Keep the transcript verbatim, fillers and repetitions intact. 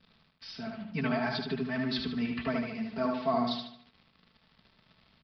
So, you know, it has good memories for me playing it in Belfast.